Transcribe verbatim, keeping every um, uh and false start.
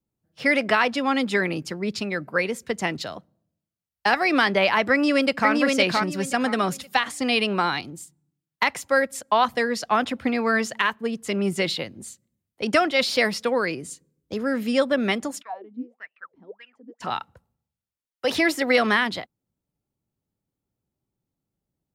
here to guide you on a journey to reaching your greatest potential. Every Monday, I bring you into conversations you into con- with some of the most fascinating minds. Experts, authors, entrepreneurs, athletes, and musicians. They don't just share stories. They reveal the mental strategies that propel them to the top. But here's the real magic.